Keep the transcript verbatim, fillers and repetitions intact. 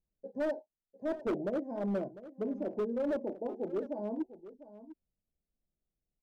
ถ้าถ้าผมไม่ทำอ่ะบริษัทคุณต้องมาปกป้องผมด้วยซ้ำ